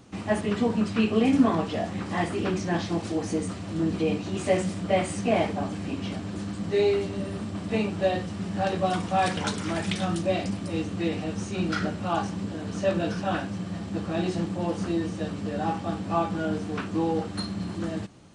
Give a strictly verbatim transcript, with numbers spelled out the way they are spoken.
has been talking to people in Marja as the international forces moved in. He says they're scared about the future. They think that Taliban fighters might come back, as they have seen in the past uh, several times. The coalition forces and their Afghan partners would go uh,